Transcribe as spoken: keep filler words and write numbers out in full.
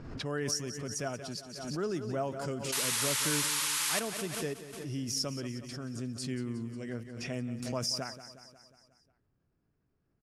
notoriously puts out just really well-coached edge rushers. I don't think that he's somebody who turns into like a ten plus sack